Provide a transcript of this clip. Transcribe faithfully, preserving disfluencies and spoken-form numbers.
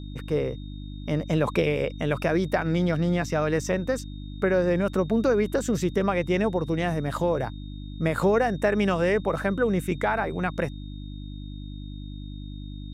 es que en, en, los que, en los que habitan niños, niñas y adolescentes, pero desde nuestro punto de vista es un sistema que tiene oportunidades de mejora. Mejora en términos de, por ejemplo, unificar algunas prestaciones